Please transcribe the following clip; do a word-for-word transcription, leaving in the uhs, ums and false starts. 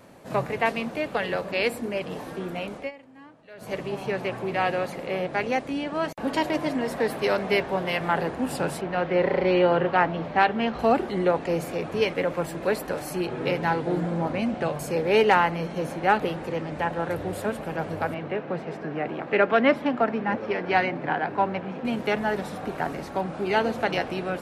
Concretamente con lo que es medicina interna, los servicios de cuidados eh, paliativos. Muchas veces no es cuestión de poner más recursos, sino de reorganizar mejor lo que se tiene. Pero por supuesto, si en algún momento se ve la necesidad de incrementar los recursos, pues lógicamente pues estudiaría. Pero ponerse en coordinación ya de entrada con medicina interna de los hospitales, con cuidados paliativos.